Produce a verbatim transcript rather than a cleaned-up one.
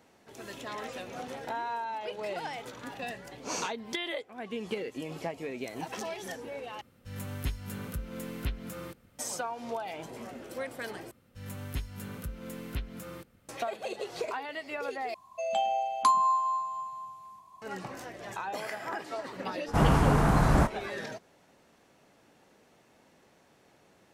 For the challenge, so uh, we win. could. We could. I did it! Oh, I didn't get it. You can do it again. Of course. Some way. We're in friendly. I had it the other day. I ordered hot sauce with my